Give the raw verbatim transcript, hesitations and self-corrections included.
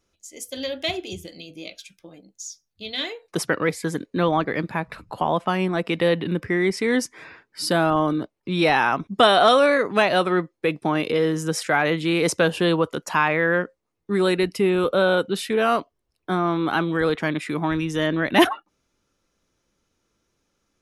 It's, it's the little babies that need the extra points, you know? The sprint race doesn't no longer impact qualifying like it did in the previous years. So, yeah. But other my other big point is the strategy, especially with the tire related to uh, the shootout. Um, I'm really trying to shoehorn these in right now.